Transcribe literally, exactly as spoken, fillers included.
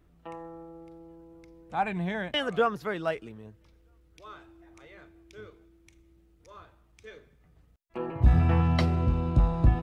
I didn't hear it. And the drums very lightly, man. One, I am, two, one, two.